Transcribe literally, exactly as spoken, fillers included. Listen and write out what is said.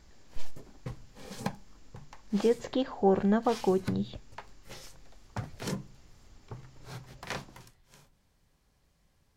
Детский хор новогодний.